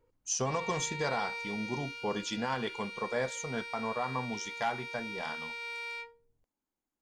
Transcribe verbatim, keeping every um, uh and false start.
Sono considerati un gruppo originale e controverso nel panorama musicale italiano.